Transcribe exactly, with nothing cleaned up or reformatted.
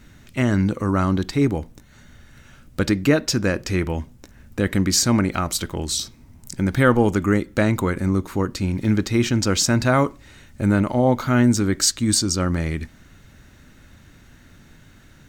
and around a table. But to get to that table, there can be so many obstacles. In the parable of the great banquet in Luke fourteen, invitations are sent out, and then all kinds of excuses are made.